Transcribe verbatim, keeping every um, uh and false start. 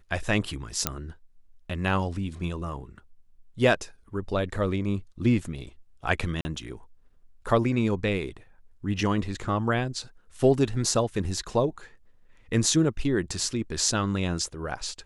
"I thank you, my son, and now leave me alone." "Yet," replied Carlini, "leave me, I command you." Carlini obeyed, rejoined his comrades, folded himself in his cloak, and soon appeared to sleep as soundly as the rest.